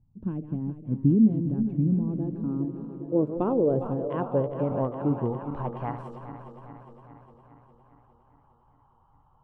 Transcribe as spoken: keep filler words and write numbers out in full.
podcast at b m m dot trina mall dot com or follow us on Apple and or Google Podcasts.